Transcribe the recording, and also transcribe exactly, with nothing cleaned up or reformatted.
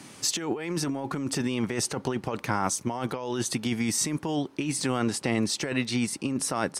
Stuart Weems and welcome to the Investopoly podcast. My goal is to give you simple, easy to understand strategies, insights